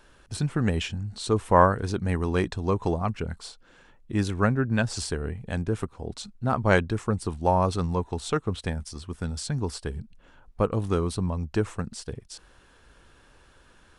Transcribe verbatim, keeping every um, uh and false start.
This information, so far as it may relate to local objects, is rendered necessary and difficult not by a difference of laws and local circumstances within a single state, but of those among different states.